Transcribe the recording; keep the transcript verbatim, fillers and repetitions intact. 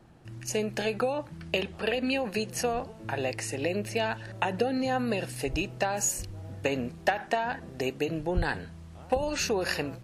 Se entregó el premio Vizo a la excelencia a doña Merceditas Bentata de Benbunán por su ejemplar